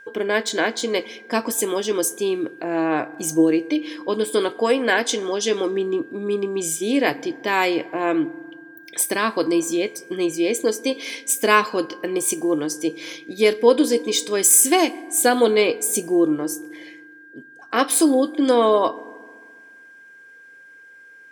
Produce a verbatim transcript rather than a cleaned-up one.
pronaći načine kako se možemo s tim uh, izboriti, odnosno na koji način možemo minim, minimizirati taj um, strah od neizvjesnosti, strah od nesigurnosti. Jer poduzetništvo je sve samo ne sigurnost. Apsolutno